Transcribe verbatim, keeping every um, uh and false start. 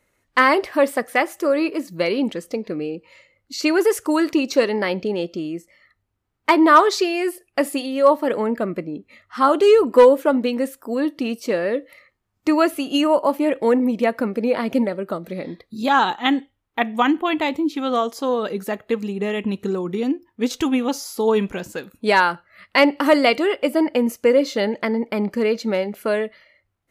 And her success story is very interesting to me. She was a school teacher in nineteen eighties. And now she is a C E O of her own company. How do you go from being a school teacher to a C E O of your own media company? I can never comprehend. Yeah, and at one point, I think she was also executive leader at Nickelodeon, which to me was so impressive. Yeah, and her letter is an inspiration and an encouragement for